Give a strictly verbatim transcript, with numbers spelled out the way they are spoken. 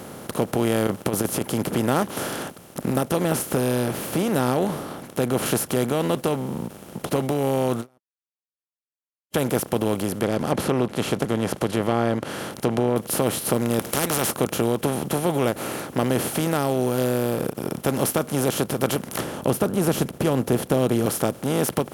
podkopuje pozycję Kingpina. Natomiast finał tego wszystkiego, no to, to było... Szczękę z podłogi zbierałem. Absolutnie się tego nie spodziewałem. To było coś, co mnie tak zaskoczyło. To, to w ogóle mamy finał, ten ostatni zeszyt, znaczy ostatni zeszyt, piąty, w teorii ostatni, jest pod